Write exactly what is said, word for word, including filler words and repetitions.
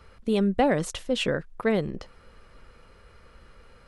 The embarrassed Fisher grinned.